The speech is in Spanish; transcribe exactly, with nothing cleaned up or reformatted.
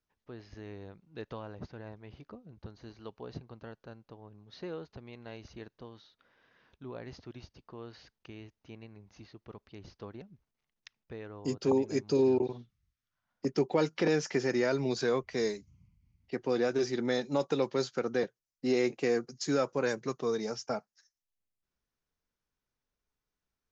pues de, de toda la historia de México. Entonces lo puedes encontrar tanto en museos, también hay ciertos lugares turísticos que tienen en sí su propia historia, ¿Y pero tú, también hay y tú, museos. y tú cuál crees que sería el museo que, que podrías decirme no te lo puedes perder? ¿Y en qué ciudad, por ejemplo, podría estar?